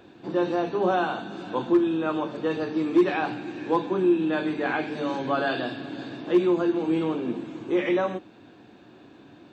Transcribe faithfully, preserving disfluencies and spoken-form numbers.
محدثاتها وكل محدثة بدعة وكل بدعة ضلالة. أيها المؤمنون اعلموا